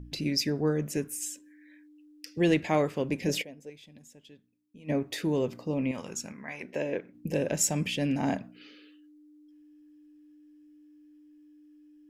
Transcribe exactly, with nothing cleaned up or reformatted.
to use your words, it's really powerful because translation is such a, you know, tool of colonialism, right? The the assumption that